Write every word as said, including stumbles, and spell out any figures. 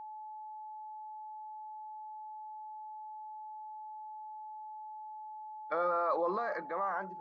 أه والله الجماعة عندي